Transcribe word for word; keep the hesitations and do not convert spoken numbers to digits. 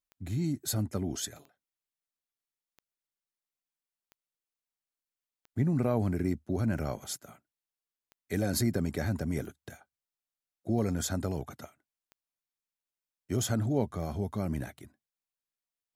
Guy Santa Lucialle. Minun rauhani riippuu hänen rauhastaan. Elän siitä, mikä häntä miellyttää. Kuolen, jos häntä loukataan. Jos hän huokaa, huokaan minäkin.